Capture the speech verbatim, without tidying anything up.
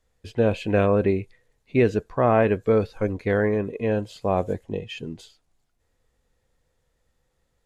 His nationality, he is a pride of both Hungarian and Slavic nations.